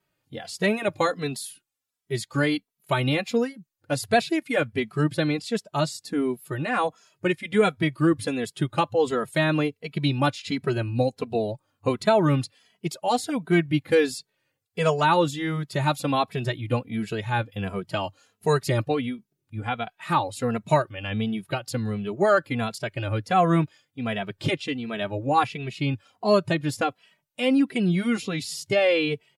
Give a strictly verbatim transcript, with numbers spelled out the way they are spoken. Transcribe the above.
Yeah, staying in apartments is great financially, especially if you have big groups. I mean, it's just us two for now, but if you do have big groups and there's two couples or a family, it can be much cheaper than multiple hotel rooms. It's also good because it allows you to have some options that you don't usually have in a hotel. For example, you you have a house or an apartment. I mean, you've got some room to work. You're not stuck in a hotel room. You might have a kitchen. You might have a washing machine, all that types of stuff. And you can usually stay